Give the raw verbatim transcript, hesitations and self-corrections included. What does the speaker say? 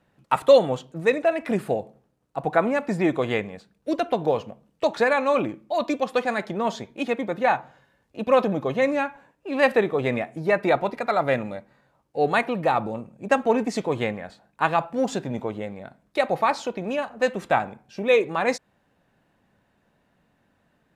Αυτό όμως δεν ήταν κρυφό από καμία από τις δύο οικογένειες, ούτε από τον κόσμο. Το ξέραν όλοι. Ο τύπος το είχε ανακοινώσει. Είχε πει, παιδιά, η πρώτη μου οικογένεια, η δεύτερη οικογένεια. Γιατί από ό,τι καταλαβαίνουμε, ο Μάικλ Γκάμπον ήταν πολύ της οικογένειας. Αγαπούσε την οικογένεια και αποφάσισε ότι μία δεν του φτάνει. Σου λέει, μ' αρέσει.